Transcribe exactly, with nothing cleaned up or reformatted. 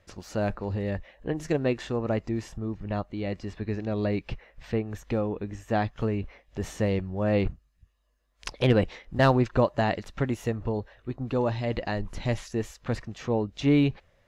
little circle here, and I'm just going to make sure that I do smoothen out the edges, because in a lake things go exactly the same way. Anyway, now we've got that, it's pretty simple. We can go ahead and test this, press control G,